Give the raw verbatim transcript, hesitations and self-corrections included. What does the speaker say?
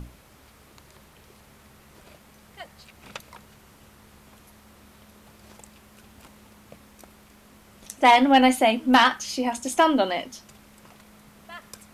Then when I say mat, she has to stand on it.